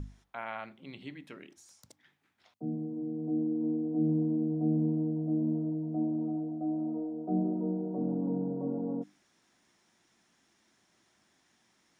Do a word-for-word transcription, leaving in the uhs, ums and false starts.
and inhibitories.